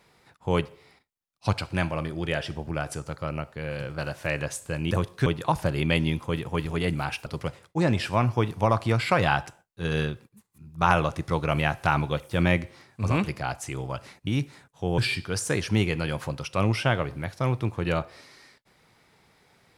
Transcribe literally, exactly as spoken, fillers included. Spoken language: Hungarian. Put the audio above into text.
hogy ha csak nem valami óriási populációt akarnak vele fejleszteni, de hogy, hogy afelé menjünk, hogy, hogy, hogy egymást. Olyan is van, hogy valaki a saját ö, vállalati programját támogatja meg az uh-huh. applikációval. Mi, hogy összük össze, és még egy nagyon fontos tanulság, amit megtanultunk, hogy a